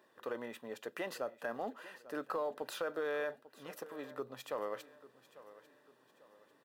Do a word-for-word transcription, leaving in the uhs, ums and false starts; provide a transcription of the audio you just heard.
które mieliśmy jeszcze pięć lat temu, tylko potrzeby, nie chcę powiedzieć godnościowe, właśnie